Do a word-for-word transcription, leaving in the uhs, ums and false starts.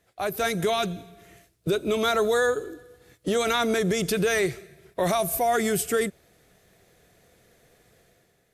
I thank God that no matter where you and I may be today or how far you strayed,